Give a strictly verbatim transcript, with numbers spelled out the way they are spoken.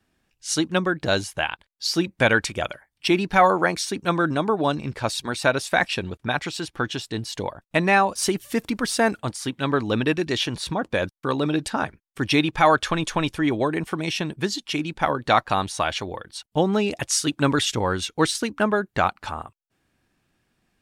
Sleep Number does that. Sleep better together. J D Power ranks Sleep Number number one in customer satisfaction with mattresses purchased in-store. And now, save fifty percent on Sleep Number Limited Edition smart beds for a limited time. For J D Power twenty twenty-three award information, visit j d power dot com slash awards. Only at Sleep Number stores or sleep number dot com.